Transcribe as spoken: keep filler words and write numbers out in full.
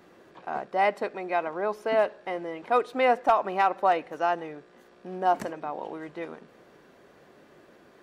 uh, Dad took me and got a real set, and then Coach Smith taught me how to play because I knew nothing about what we were doing.